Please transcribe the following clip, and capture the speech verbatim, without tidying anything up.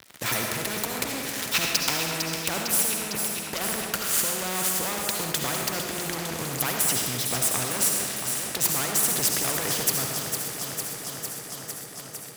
Der Heilpädagoge hat einen ganzen Berg voller Fort- und Weiterbildungen und weiß ich nicht was alles. Das meiste, das plaudere ich jetzt mal